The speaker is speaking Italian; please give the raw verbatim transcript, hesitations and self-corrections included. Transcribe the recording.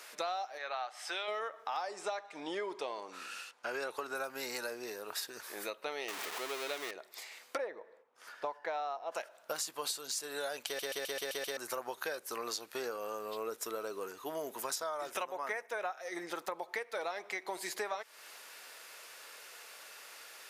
Era Sir Isaac Newton. È vero, quello della mela, è vero, sì. Esattamente, quello della mela. Prego, tocca a te. Là si possono inserire anche il trabocchetto, non lo sapevo, non ho letto le regole. Comunque, facciamo il trabocchetto era, il trabocchetto era anche, consisteva anche